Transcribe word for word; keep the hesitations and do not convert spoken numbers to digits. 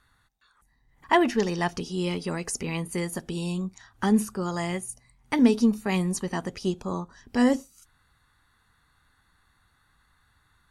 I would really love to hear your experiences of being unschoolers and making friends with other people, both